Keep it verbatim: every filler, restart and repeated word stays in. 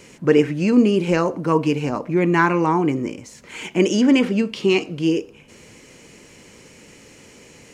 But if you need help, go get help. You're not alone in this. And even if you can't get